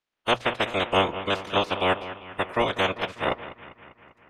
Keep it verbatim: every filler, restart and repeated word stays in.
After taking a bomb with explosive art, her crew again pit crew.